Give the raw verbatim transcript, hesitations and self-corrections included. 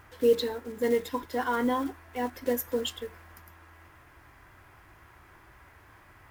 Später und seine Tochter Ana erbte das Grundstück.